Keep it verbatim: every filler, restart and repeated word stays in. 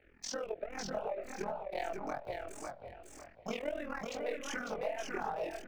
sure the bad guys don't have weapons. We really like to make sure the bad guys